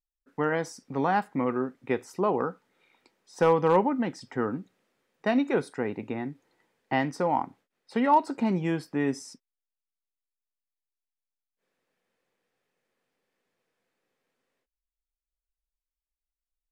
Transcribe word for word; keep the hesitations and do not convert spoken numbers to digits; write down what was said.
whereas the left motor gets slower, so the robot makes a turn, then it goes straight again, and so on. So you also can use this